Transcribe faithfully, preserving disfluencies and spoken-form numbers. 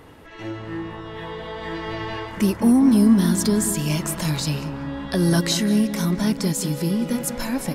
The all-new Mazda C X thirty, a luxury compact S U V that's perfect